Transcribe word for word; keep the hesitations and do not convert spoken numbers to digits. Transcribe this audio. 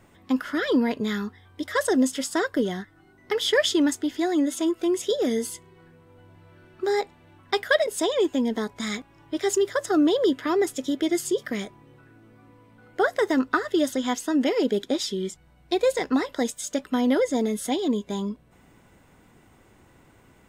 and crying right now because of Mister Sakuya. I'm sure she must be feeling the same things he is. But I couldn't say anything about that because Mikoto made me promise to keep it a secret. Both of them obviously have some very big issues. It isn't my place to stick my nose in and say anything.